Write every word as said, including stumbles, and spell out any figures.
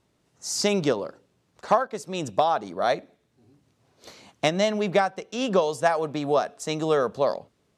singular. Carcass means body, right? And then we've got the eagles, that would be what? Singular or plural?